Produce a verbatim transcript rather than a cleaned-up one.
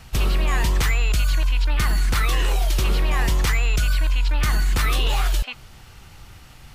Teach me how to scream. Teach me, teach me how to scream. Teach me how to scream. Teach me, teach me how to scream. Teach